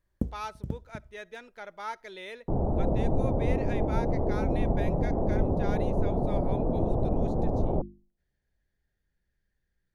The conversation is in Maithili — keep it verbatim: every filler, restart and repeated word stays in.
पासबुक अद्यतन करबाक लेल कतेको बेर अयबाक कारणे बैंकक कर्मचारी सबसँ हम बहुत रुष्ट छी।